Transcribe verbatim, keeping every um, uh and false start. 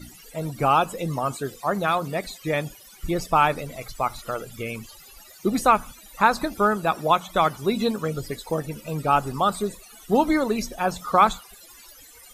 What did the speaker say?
and Gods and Monsters are now next-gen P S five and Xbox Scarlet games. Ubisoft has confirmed that Watch Dogs Legion, Rainbow Six Quarantine, and Gods and Monsters will be released as cross